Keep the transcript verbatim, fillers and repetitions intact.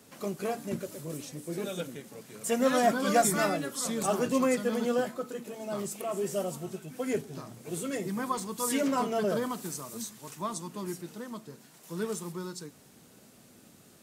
конкретний і категоричний. Повірте мені. Це не легко, я знаю. А ви думаєте, мені легко три кримінальні справи і зараз бути тут? Повірте мені. Розумієте? І ми вас готові підтримати зараз. От вас готові підтримати, коли ви зробили цей